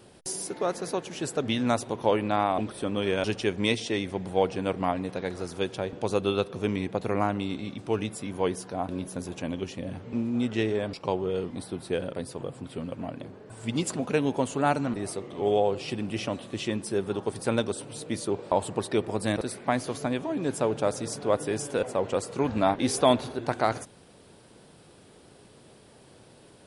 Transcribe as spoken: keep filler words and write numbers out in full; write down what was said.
Sytuacja jest oczywiście stabilna, spokojna, funkcjonuje życie w mieście i w obwodzie normalnie, tak jak zazwyczaj. Poza dodatkowymi patrolami i, i policji, i wojska nic nadzwyczajnego się nie dzieje. Szkoły, instytucje państwowe funkcjonują normalnie. W Winnickim Okręgu Konsularnym jest około siedemdziesiąt tysięcy według oficjalnego spisu osób polskiego pochodzenia. To jest państwo w stanie wojny cały czas i sytuacja jest cały czas trudna i stąd taka akcja.